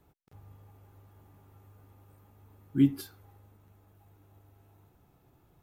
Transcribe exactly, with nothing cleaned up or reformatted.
huit.